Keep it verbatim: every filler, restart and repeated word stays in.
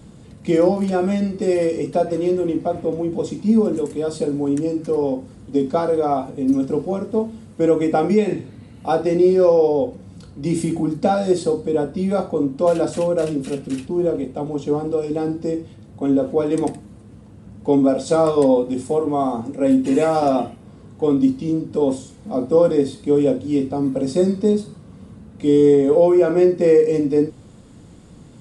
que obviamente está teniendo un impacto muy positivo en lo que hace al movimiento de carga en nuestro puerto, pero que también ha tenido dificultades operativas con todas las obras de infraestructura que estamos llevando adelante, con la cual hemos conversado de forma reiterada con distintos actores que hoy aquí están presentes, que obviamente entendemos